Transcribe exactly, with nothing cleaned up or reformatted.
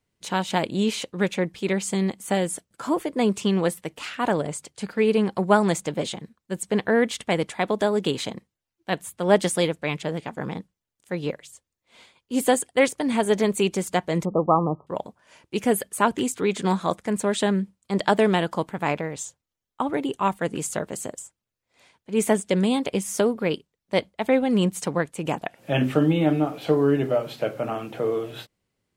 Chashaish Richard Peterson says COVID nineteen was the catalyst to creating a wellness division that's been urged by the tribal delegation, that's the legislative branch of the government, for years. He says there's been hesitancy to step into the wellness role because Southeast Regional Health Consortium and other medical providers already offer these services. But he says demand is so great that everyone needs to work together. And for me, I'm not so worried about stepping on toes.